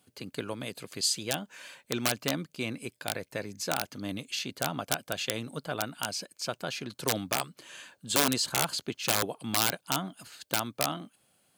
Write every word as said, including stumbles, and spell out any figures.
kilometru fis-sija, il-maltemp kien ikkaratterizzat minn xita ma taqta' xejn u tal-anqas tsatax-il tromba. Żoni sħaħ spiċċaw marqa f'Tampa